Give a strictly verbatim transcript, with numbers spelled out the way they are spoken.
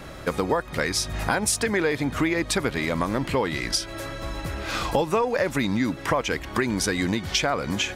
of the workplace and stimulating creativity among employees. Although every new project brings a unique challenge,